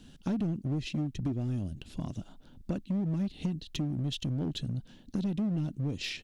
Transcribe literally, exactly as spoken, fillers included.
I don't wish you to be violent, father, but you might hint to Mister Moulton that I do not wish